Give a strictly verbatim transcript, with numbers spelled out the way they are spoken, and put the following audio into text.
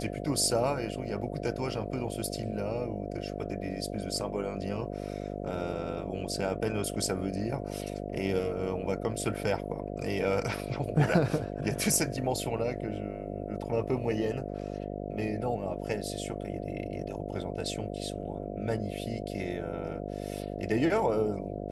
c'est plutôt ça, et je trouve qu'il y a beaucoup de tatouages un peu dans ce style-là, où t'as, je sais pas, t'as des espèces de symboles indiens. Euh, bon, c'est à peine ce que ça veut dire, et euh, on va comme se le faire, quoi. Et euh, bon, voilà, il y a toute cette dimension-là que je, je trouve un peu moyenne. Mais non, après, c'est sûr qu'il y a des, il y a des représentations qui sont euh, magnifiques, et, euh, et d'ailleurs, euh,